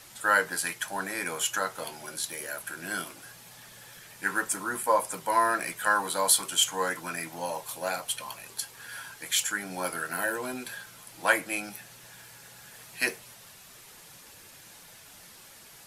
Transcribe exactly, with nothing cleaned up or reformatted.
described as a tornado struck on Wednesday afternoon. It ripped the roof off the barn. A car was also destroyed when a wall collapsed on it. Extreme weather in Ireland. Lightning hit